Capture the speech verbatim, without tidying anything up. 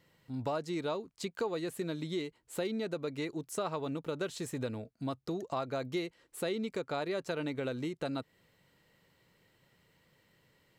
ಬಾಜಿ ರಾವ್ ಚಿಕ್ಕ ವಯಸ್ಸಿನಲ್ಲಿಯೇ ಸೈನ್ಯದ ಬಗ್ಗೆ ಉತ್ಸಾಹವನ್ನು ಪ್ರದರ್ಶಿಸಿದನು ಮತ್ತು ಆಗಾಗ್ಗೆ ಸೈನಿಕ ಕಾರ್ಯಾಚರಣೆಗಳಲ್ಲಿ ತನ್ನ